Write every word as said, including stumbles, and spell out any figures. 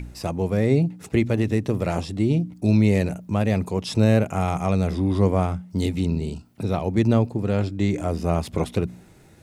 Sabovej. V prípade tejto vraždy umie Marian Kočner a Alena Žúžová nevinní za objednávku vraždy a za sprostredkovanie.